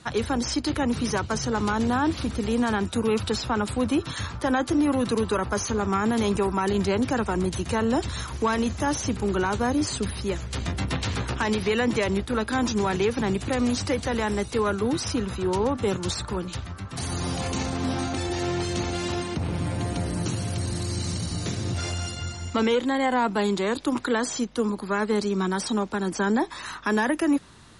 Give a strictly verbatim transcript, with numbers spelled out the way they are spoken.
Efa nisitraka ny fizaham-pahasalamana ny fitiliana ny torohevitra sy fanafody tanatin'ny rodorodo ara-pahasalamana ny ainga omaly indray ny caravane médicale ho an'ny Tasy Bonglava ary Sofia. Any ivelany dia ny tolakandro no alevina ny Prime Ministre italiana teo aloha Silvio Berlusconi. Mamerina ny arahaba indray ary tomboko lasy tomboko vavy ary manasanao ampanajana anaraka ny